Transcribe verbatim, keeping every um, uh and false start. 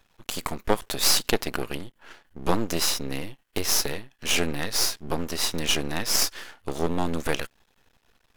qui comporte six catégories: bande dessinée, essai, jeunesse, bande dessinée jeunesse, roman nouvelle